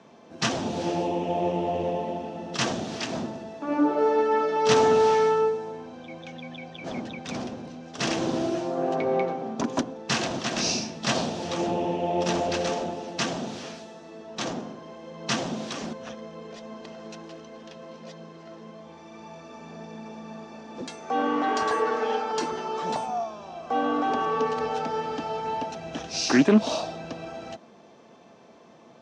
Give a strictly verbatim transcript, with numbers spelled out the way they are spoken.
Greet him.